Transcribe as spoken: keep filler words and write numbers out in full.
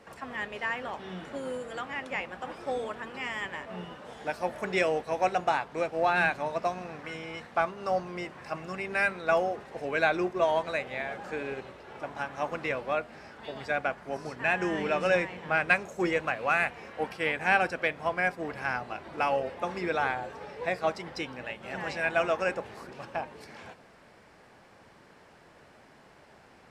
ทำงานไม่ได้หรอกคือแล้วงานใหญ่มันต้องโคทั้งงานอ่ะแล้วเขาคนเดียวเขาก็ลำบากด้วยเพราะว่าเขาก็ต้องมีปั๊มนมมีทำนู่นนี่นั่นแล้วโอ้โหเวลาลูกร้องอะไรเงี้ยคือลำพังเขาคนเดียวก็คงจะแบบหัวหมุนหน้าดูเราก็เลยมานั่งคุยกันใหม่ว่าโอเคถ้าเราจะเป็นพ่อแม่ full time อ่ะเราต้องมีเวลาให้เขาจริงๆอะไรเงี้ยเพราะฉะนั้นแล้วเราก็เลยตกลงว่า